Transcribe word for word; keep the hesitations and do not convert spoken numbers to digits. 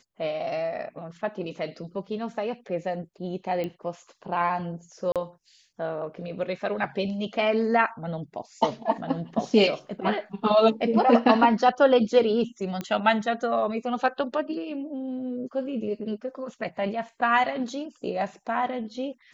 Eh, infatti mi sento un pochino, sai, appesantita del post pranzo, eh, che mi vorrei fare una pennichella, ma non posso, ma non Sì, posso. Eppure, ho la eppure ho stessa- mangiato leggerissimo, cioè ho mangiato, mi sono fatto un po' di, mm, così, di, di- che- aspetta, gli asparagi, sì, asparagi